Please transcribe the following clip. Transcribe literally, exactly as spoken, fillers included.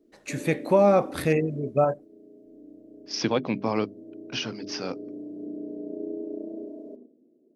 Tu fais quoi après le bac? C'est vrai qu'on parle jamais de ça.